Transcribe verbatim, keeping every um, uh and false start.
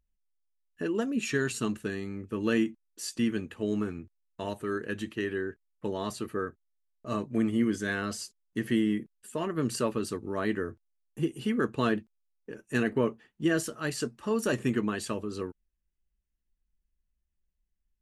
Hey, let me share something the late Stephen Tolman, author, educator, philosopher, uh, when he was asked if he thought of himself as a writer, he, he replied, and I quote, "Yes, I suppose I think of myself as a